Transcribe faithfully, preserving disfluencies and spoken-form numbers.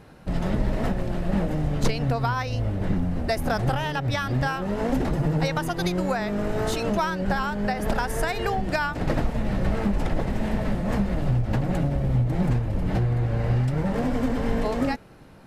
cento vai, destra tre la pianta, hai abbassato di due, cinquanta, destra sei lunga, ok.